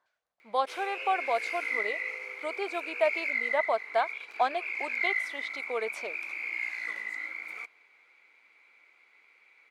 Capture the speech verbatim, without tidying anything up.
বছরের পর বছর ধরে প্রতিযোগিতাটির নিরাপত্তা অনেক উদ্বেগ সৃষ্টি করেছে।